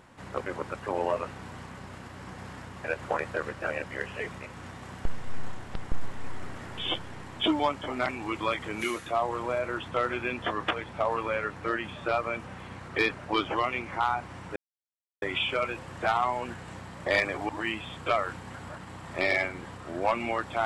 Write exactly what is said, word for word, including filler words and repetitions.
He'll be with the two eleven and the twenty-third Battalion of Your Safety. two one two nine would like a new tower ladder started in to replace tower ladder thirty-seven. It was running hot. They shut it down and it will restart. And one more time.